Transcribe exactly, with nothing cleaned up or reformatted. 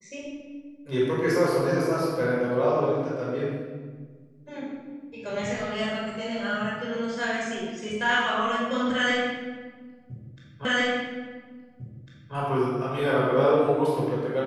Sí. Y el propio Estados Unidos está súper endeudado ahorita también. Mm. Y con ese gobierno que tienen ahora que uno no sabe si, si está a favor o en contra de, contra de- Ah, pues amiga, la verdad, un gusto platicar